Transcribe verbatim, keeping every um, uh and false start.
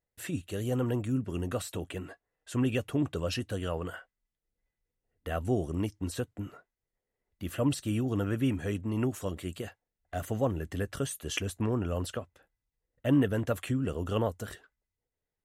fyker gjennom den gulbrune gasståken som ligger tungt over skyttergravene. Det er våren nitten sytten. De flamske jordene ved Vimhøyden i Nord-Frankrike er forvandlet til et trøstesløst månelandskap, endevendt av kuler og granater.